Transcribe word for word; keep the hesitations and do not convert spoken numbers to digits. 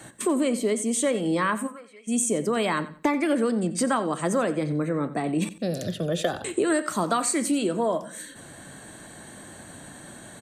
付费学习摄影呀，付费学习写作呀。但是这个时候你知道我还做了一件什么事吗，百里？嗯，什么事？因为考到市区以后